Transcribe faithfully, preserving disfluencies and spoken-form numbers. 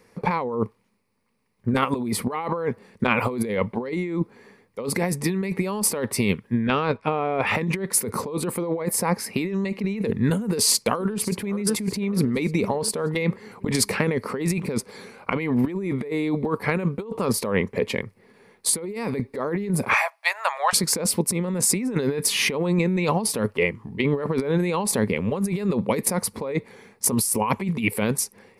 power. Not Luis Robert, not Jose Abreu. Those guys didn't make the All-Star team. Not uh, Hendricks, the closer for the White Sox. He didn't make it either. None of the starters between these two teams made the All-Star game, which is kind of crazy because, I mean, really, they were kind of built on starting pitching. So, yeah, the Guardians have been the more successful team on the season, and it's showing in the All-Star game, being represented in the All-Star game. Once again, the White Sox play some sloppy defense,